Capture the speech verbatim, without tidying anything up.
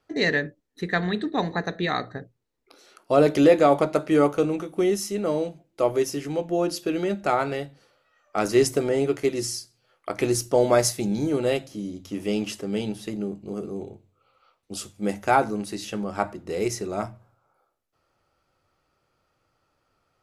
Madeira. Fica muito bom com a tapioca. Olha que legal, com a tapioca eu nunca conheci, não. Talvez seja uma boa de experimentar, né? Às vezes também com aqueles, aqueles pão mais fininho, né? Que, que vende também, não sei, no, no, no- no supermercado, não sei se chama Rapidez, sei lá.